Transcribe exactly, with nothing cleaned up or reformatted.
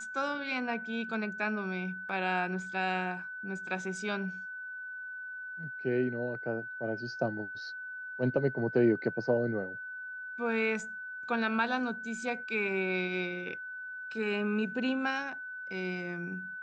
Todo bien aquí conectándome para nuestra nuestra sesión. Ok, no, acá para eso estamos. Cuéntame cómo te digo, qué ha pasado de nuevo. Pues, con la mala noticia que que mi prima, em